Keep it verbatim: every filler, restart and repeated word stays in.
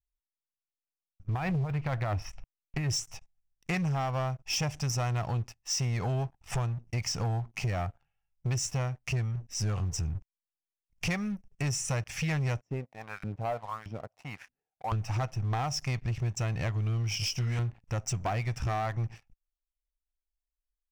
Mein heutiger Gast ist Inhaber, Chefdesigner und C E O von X O Care, Mister Kim Sörensen. Kim ist seit vielen Jahrzehnten in der Dentalbranche aktiv und hat maßgeblich mit seinen ergonomischen Stühlen dazu beigetragen,